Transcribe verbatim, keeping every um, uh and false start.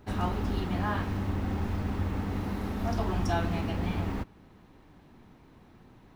เขาอีกทีไหมล่ะว่าตกลงจะยังไงกันแน่